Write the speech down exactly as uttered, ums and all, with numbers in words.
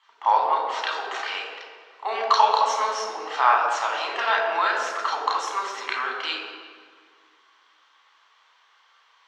Palmen-auf-den-Kopf-Gate. Um Kokosnussunfälle zu verhindern, muss die Kokosnuss-Security